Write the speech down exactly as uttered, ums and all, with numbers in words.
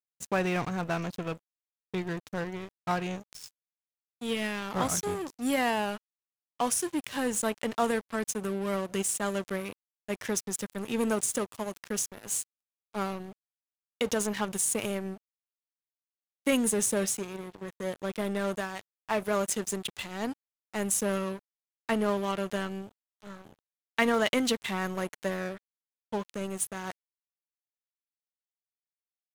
That's why they don't have that much of a bigger target audience. Yeah. Also, audience. yeah. Also because, like, in other parts of the world, they celebrate, like, Christmas differently, even though it's still called Christmas. Um, it doesn't have the same things associated with it. Like, I know that I have relatives in Japan, and so I know a lot of them, um, I know that in Japan, like, their whole thing is that